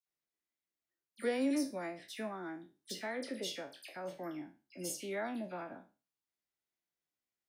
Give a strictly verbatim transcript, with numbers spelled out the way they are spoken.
Bray and his wife, Joanne, retired to Bishop, California, in the Sierra Nevada.